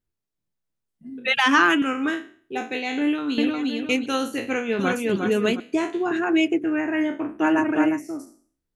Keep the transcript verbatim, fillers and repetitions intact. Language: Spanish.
Pero ajá, normal, la pelea no es lo mío, lo mío. Entonces, pero mi mamá, mi mamá, mi mamá, ya tú vas a ver que te voy a rayar por todas las redes sociales.